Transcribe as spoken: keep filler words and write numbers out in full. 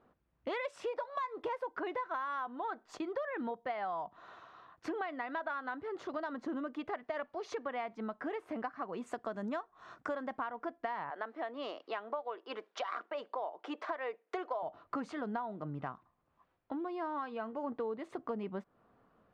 이래 시동만 계속 걸다가 뭐 진도를 못 빼요. 정말 날마다 남편 출근하면 저놈의 기타를 때려 부셔버려야지 뭐 그래 생각하고 있었거든요. 그런데 바로 그때 남편이 양복을 이리 쫙 빼입고 기타를 들고 거실로 나온 겁니다. 엄마야, 양복은 또 어디서 꺼내 입었어?